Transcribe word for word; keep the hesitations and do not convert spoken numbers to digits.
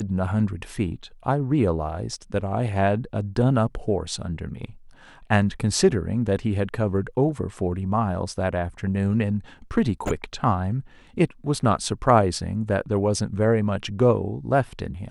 a hundred feet, I realized that I had a done-up horse under me, and considering that he had covered over forty miles that afternoon in pretty quick time, it was not surprising that there wasn't very much go left in him.